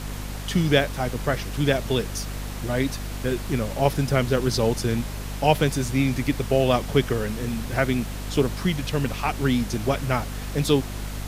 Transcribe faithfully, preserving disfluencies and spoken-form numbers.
to that type of pressure, to that blitz, right? That, you know, oftentimes that results in offenses needing to get the ball out quicker and, and having sort of predetermined hot reads and whatnot. And so